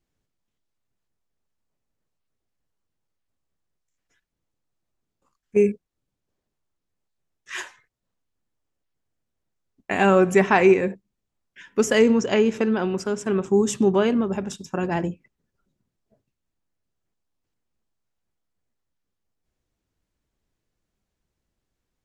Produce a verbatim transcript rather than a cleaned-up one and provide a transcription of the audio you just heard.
إيه. اه دي حقيقة. بص، اي مس... اي فيلم او مسلسل ما فيهوش موبايل ما بحبش اتفرج عليه.